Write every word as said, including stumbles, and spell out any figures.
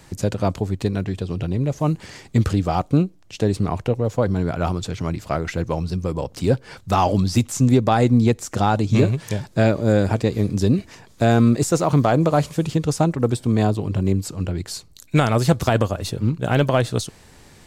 et cetera profitiert natürlich das Unternehmen davon. Im Privaten stelle ich es mir auch darüber vor. Ich meine, wir alle haben uns ja schon mal die Frage gestellt, warum sind wir überhaupt hier? Warum sitzen wir beiden jetzt gerade hier? Mhm, ja. Äh, äh, hat ja irgendeinen Sinn. Ähm, ist das auch in beiden Bereichen für dich interessant oder bist du mehr so unternehmens unterwegs? Nein, also ich habe drei Bereiche. Mhm. Der eine Bereich, was